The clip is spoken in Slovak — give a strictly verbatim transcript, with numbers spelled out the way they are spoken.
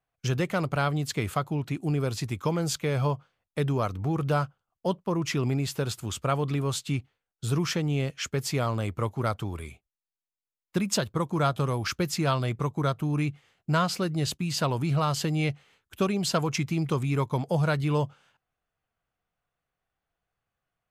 že dekan právnickej fakulty Univerzity Komenského Eduard Burda odporučil Ministerstvu spravodlivosti zrušenie špeciálnej prokuratúry. tridsať prokurátorov špeciálnej prokuratúry následne spísalo vyhlásenie, ktorým sa voči týmto výrokom ohradilo